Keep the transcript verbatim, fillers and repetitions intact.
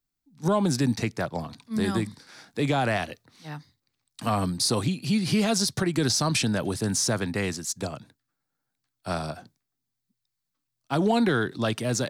Romans didn't take that long. They no. they, they got at it. Yeah. Um. So he he he has this pretty good assumption that within seven days it's done. Uh. I wonder, like as I